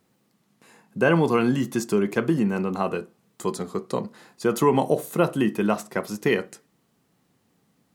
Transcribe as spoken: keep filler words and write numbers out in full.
Däremot har den lite större kabin än den hade tjugo sjutton. Så jag tror de har offrat lite lastkapacitet.